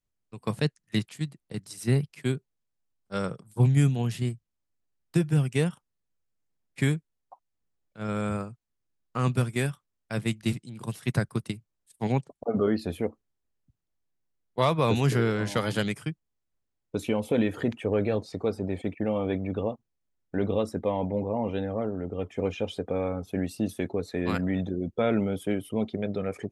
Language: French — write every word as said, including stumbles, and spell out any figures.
Donc en fait, l'étude, elle disait que euh, vaut mieux manger deux burgers que euh, un burger avec des, une grande frite à côté. Tu te rends compte? Ah bah oui, c'est sûr. Ouais, bah Parce moi, que, je j'aurais en- jamais cru. parce qu'en soi, les frites, tu regardes, c'est quoi? C'est des féculents avec du gras. Le gras, c'est pas un bon gras en général. Le gras que tu recherches, c'est pas celui-ci. C'est quoi? C'est Ouais. l'huile de palme, c'est souvent qu'ils mettent dans la frite.